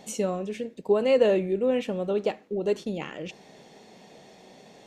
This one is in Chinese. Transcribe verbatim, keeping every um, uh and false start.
行，就是国内的舆论什么都压捂得挺严实。